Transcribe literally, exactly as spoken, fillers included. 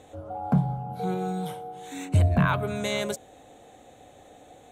Mm, and I remember